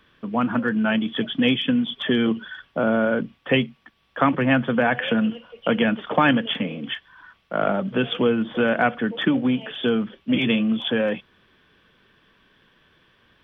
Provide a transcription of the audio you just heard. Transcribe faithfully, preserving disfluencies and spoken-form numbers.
the one hundred ninety-six nations to uh, take comprehensive action against climate change. Uh, this was uh, after two weeks of meetings. Uh,